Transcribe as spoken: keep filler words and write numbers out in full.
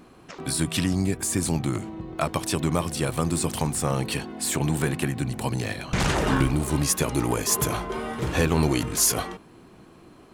The Killing, saison deux. À partir de mardi à vingt-deux heures trente-cinq sur Nouvelle-Calédonie Première. Le nouveau mystère de l'Ouest. Hell on Wheels.